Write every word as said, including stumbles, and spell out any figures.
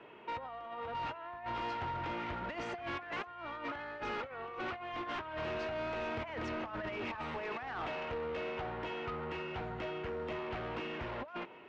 Halfway around.